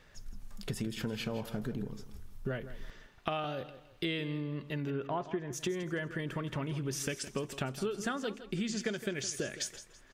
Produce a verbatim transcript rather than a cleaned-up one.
because he was trying to show off how good he was. Right. Uh, in in the Austrian and Styrian Grand Prix in twenty twenty, he was sixth both times. So it sounds like he's just going to finish sixth.